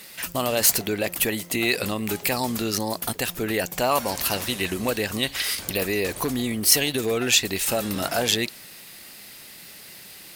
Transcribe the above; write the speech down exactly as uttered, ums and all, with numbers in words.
Dans le reste de l'actualité, un homme de quarante-deux ans interpellé à Tarbes entre avril et le mois dernier. Il avait commis une série de vols chez des femmes âgées.